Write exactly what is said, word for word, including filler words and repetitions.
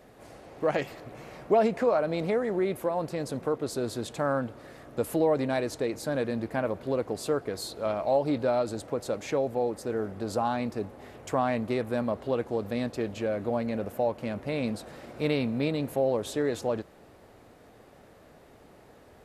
Right. Well, he could. I mean, Harry Reid, for all intents and purposes, has turned the floor of the United States Senate into kind of a political circus. Uh, all he does is puts up show votes that are designed to try and give them a political advantage uh, going into the fall campaigns. Any meaningful or serious legislation